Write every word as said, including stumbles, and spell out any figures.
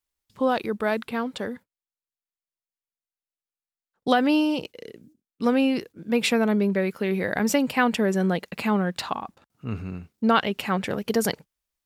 Pull out your bread counter. Let me let me make sure that I'm being very clear here. I'm saying counter as in like a countertop, mm-hmm. not a counter. Like it doesn't